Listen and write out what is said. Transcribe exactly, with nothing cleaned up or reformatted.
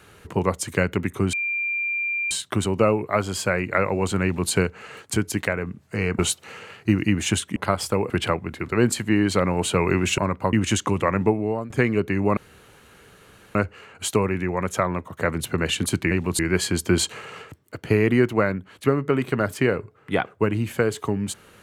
pull that together because because although, as I say, I, I wasn't able to to, to get him, uh, just he, he was just cast out, which helped with the other interviews, and also it was on a he was just good on him. But one thing I do want a story I do want to tell, and I've got Kevin's permission to do able to do this, is there's a period when, do you remember Billy Cometio? Yeah. When he first comes